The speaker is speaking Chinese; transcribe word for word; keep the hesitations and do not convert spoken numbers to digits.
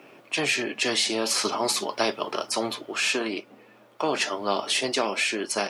正是这些祠堂所代表的宗族势力，构成了宣教士在